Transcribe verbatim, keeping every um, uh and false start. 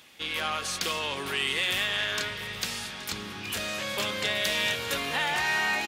Our story ends. Forget the past.